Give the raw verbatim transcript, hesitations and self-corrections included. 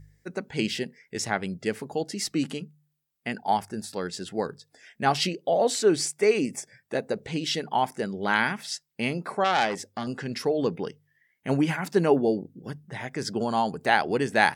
that the patient is having difficulty speaking and often slurs his words. Now, she also states that the patient often laughs and cries uncontrollably. And we have to know, well, what the heck is going on with that? What is that?